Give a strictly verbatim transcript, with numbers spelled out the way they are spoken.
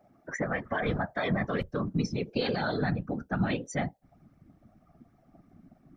võetakse vaid parimat taimetoitu, mis viib keele alla nii puhta maitse.